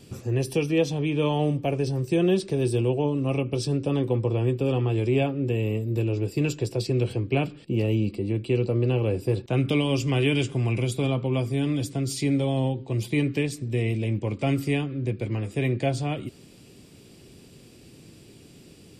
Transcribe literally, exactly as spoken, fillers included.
En estos días ha habido un par de sanciones que desde luego no representan el comportamiento de la mayoría de, de los vecinos, que está siendo ejemplar, y ahí que yo quiero también agradecer. Tanto los mayores como el resto de la población están siendo conscientes de la importancia de permanecer en casa.